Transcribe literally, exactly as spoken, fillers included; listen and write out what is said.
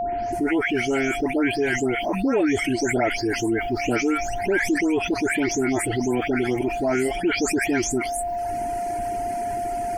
Wierzę, że to będzie jakby, a było już integracje, powiedzmy szczerze. Wcześniej było sto tysięcy naszych obywateli we Wrocławiu, sto tysięcy